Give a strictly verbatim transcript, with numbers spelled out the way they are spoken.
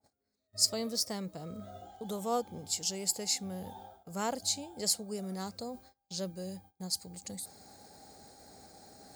swoim występem udowodnić, że jesteśmy warci, zasługujemy na to, żeby nas publiczność